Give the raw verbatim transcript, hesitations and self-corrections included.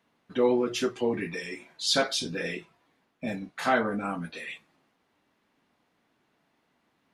Dolichopotidae, Sepsidae, and Chironomidae.